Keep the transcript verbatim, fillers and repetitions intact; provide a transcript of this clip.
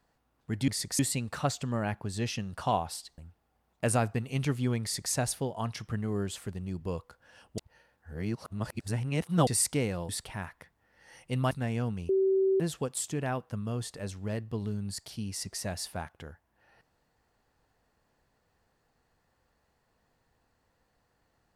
reducing customer acquisition cost. As I've been interviewing successful entrepreneurs for the new book, to scale C A C. In my Naomi, that is what stood out the most as Red Balloon's key success factor.